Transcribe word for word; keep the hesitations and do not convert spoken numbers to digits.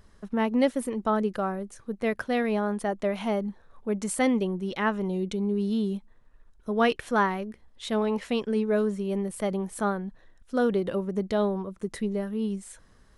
of magnificent bodyguards, with their clarions at their head, were descending the Avenue de Neuilly. The white flag, showing faintly rosy in the setting sun, floated over the dome of the Tuileries.